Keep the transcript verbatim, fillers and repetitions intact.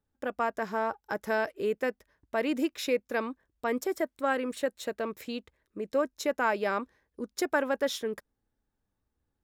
प्रपातः अथ एतत् परिधिक्षेत्रं पञ्चचत्वारिंशत्शतं फीट् मितोच्चतायाम् उच्चपर्वतशृङ्खलायां स्थितम् अस्ति।